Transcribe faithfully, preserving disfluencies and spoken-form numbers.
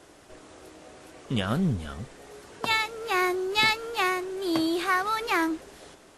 娘娘。娘娘娘娘，你好娘。